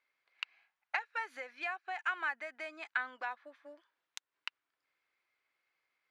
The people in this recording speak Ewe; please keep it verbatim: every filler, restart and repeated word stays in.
Eƒe ɖevia ƒe amadede nye aŋgba ƒuƒu.